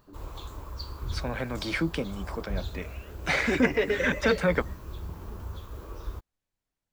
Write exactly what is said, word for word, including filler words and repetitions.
その辺の岐阜県に行くことになってちょっとなんか